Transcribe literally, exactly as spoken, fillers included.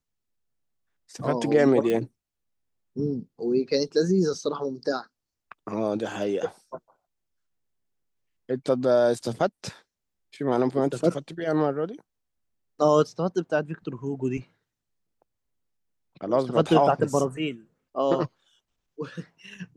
اه استفدت جامد وبرضه. يعني. مم. وكانت لذيذة الصراحة، ممتعة. اه دي حقيقة. انت ده استفدت في معلومات انت استفدت. استفدت بيها المرة دي؟ اه استفدت بتاعت فيكتور هوجو دي. خلاص واستفدت بتاعت بتحافظ. البرازيل. اه.